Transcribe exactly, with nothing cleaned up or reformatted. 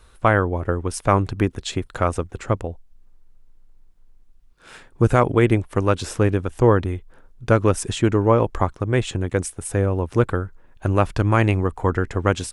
Firewater was found to be the chief cause of the trouble. Without waiting for legislative authority, Douglas issued a royal proclamation against the sale of liquor and left a mining recorder to register